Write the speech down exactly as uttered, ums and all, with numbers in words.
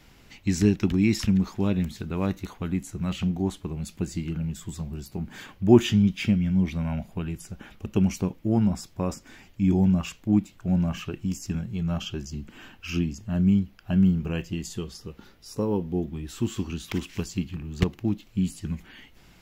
Из-за этого, если мы хвалимся, давайте хвалиться нашим Господом и Спасителем Иисусом Христом. Больше ничем не нужно нам хвалиться, потому что Он нас спас, и Он наш путь, Он наша истина и наша жизнь. Аминь. Аминь, братья и сестры. Слава Богу, Иисусу Христу Спасителю, за путь, истину